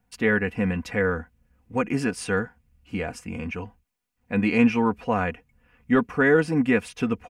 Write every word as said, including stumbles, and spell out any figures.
stared at him in terror. "What is it, sir?" he asked the angel. And the angel replied, "Your prayers and gifts to the